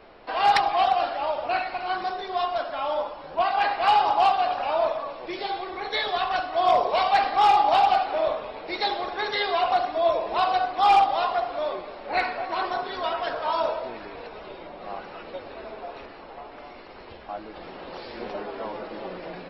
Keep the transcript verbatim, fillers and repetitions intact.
वापस जाओ, भ्रष्ट प्रधानमंत्री वापस जाओ, वापस जाओ, वापस जाओ, डीजल मूल्य वृद्धि वापस लो, वापस लो, वापस लो, डीजल मूल्य वृद्धि वापस लो, वापस लो, वापस लो, भ्रष्ट प्रधानमंत्री वापस जाओ।